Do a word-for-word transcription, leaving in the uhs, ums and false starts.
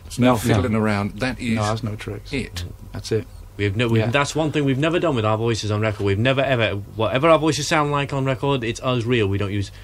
It's no, no fiddling no. around. That is no, there's no tricks. It. That's it. We've no, we've, yeah. That's one thing we've never done with our voices on record. We've never ever, whatever our voices sound like on record, it's us real. We don't use